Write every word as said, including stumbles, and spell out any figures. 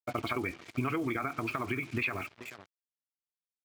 per passar-ho bé, i no es veu obligada a buscar l'auxili de Xavar.